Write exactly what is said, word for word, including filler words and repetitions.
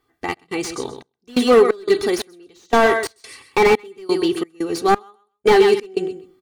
back in high school. These were a really good place for me to start, and I think they will be for you as well. Now, you can